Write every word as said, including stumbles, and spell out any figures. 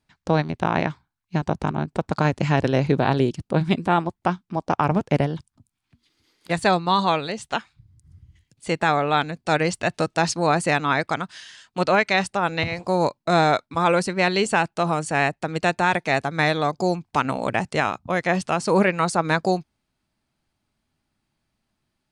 toimitaan ja, ja tota noin, totta kai tehdään edelleen hyvää liiketoimintaa, mutta, mutta arvot edellä. Ja se on mahdollista. Sitä ollaan nyt todistettu tässä vuosien aikana. Mutta oikeastaan niin kun, ö, mä haluaisin vielä lisää tuohon se, että mitä tärkeää meillä on kumppanuudet. Ja oikeastaan suurin osa meidän kumppanuudet